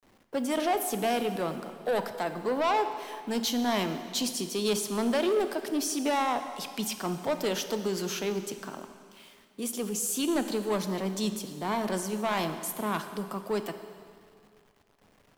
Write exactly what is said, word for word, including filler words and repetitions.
Поддержать себя и ребенка. Ок, так бывает. Начинаем чистить и есть мандарины, как не в себя, и пить компоты, чтобы из ушей вытекало. Если вы сильно тревожный родитель, да, развиваем страх до какой-то